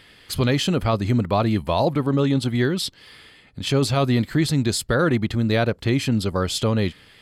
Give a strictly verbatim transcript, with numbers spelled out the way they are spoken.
explanation of how the human body evolved over millions of years, and shows how the increasing disparity between the adaptations of our Stone Age